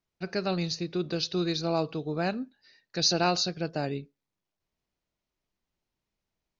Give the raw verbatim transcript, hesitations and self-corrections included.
de l'Institut d'Estudis de l'Autogovern, que serà el secretari.